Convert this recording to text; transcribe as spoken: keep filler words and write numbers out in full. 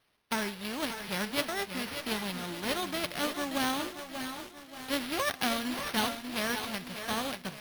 Are you a caregiver who's feeling a little bit overwhelmed? Does your own self-care tend to fall at the